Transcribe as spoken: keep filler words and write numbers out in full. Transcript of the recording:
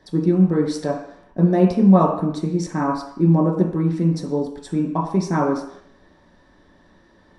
with young Brewster and made him welcome to his house in one of the brief intervals between office hours.